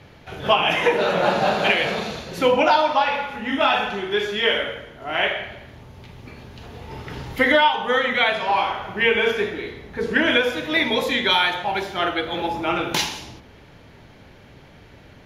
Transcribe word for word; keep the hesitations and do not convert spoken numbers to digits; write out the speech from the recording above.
But anyway, so what I would like for you guys to do this year, all right? Figure out where you guys are realistically, because realistically, most of you guys probably started with almost none of this.